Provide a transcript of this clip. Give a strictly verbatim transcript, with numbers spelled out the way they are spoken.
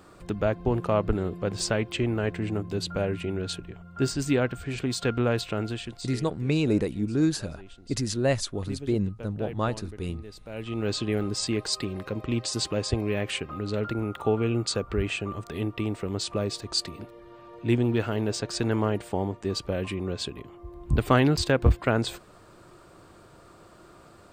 the backbone carbonyl by the side chain nitrogen of the asparagine residue. This is the artificially stabilized transition state. It is not merely that you lose her, it is less what has been than what might have been. The asparagine residue and the C hextene completes the splicing reaction, resulting in covalent separation of the intene from a spliced hextene, leaving behind a succinimide form of the asparagine residue. The final step of trans